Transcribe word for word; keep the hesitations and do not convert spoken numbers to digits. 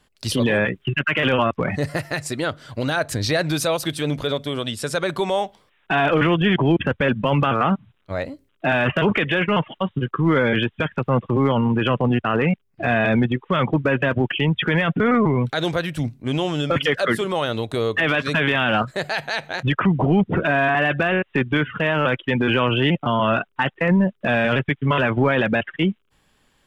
Qui, qui, euh, qui s'attaque à l'Europe, ouais. C'est bien, on a hâte. J'ai hâte de savoir ce que tu vas nous présenter aujourd'hui. Ça s'appelle comment ? euh, Aujourd'hui, le groupe s'appelle Bambara. Ouais. Euh, c'est un groupe qui a déjà joué en France, du coup, euh, j'espère que certains d'entre vous en ont déjà entendu parler. Euh, mais du coup, un groupe basé à Brooklyn. Tu connais un peu ou... Ah non, pas du tout. Le nom ne me okay, dit cool. absolument rien. Donc, euh, eh bah, très bien alors. Du coup, groupe, euh, à la base, c'est deux frères euh, qui viennent de Géorgie, en euh, Athènes, euh, respectivement la voix et la batterie.